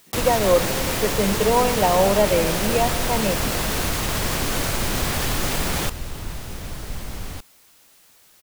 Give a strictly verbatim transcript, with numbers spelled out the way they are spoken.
investigador se centró en la obra de Elias Canetti.